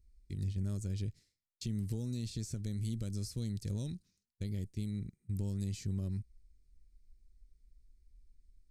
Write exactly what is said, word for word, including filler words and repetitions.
že naozaj, že čím voľnejšie sa viem hýbať so svojím telom, tak aj tým voľnejšiu mám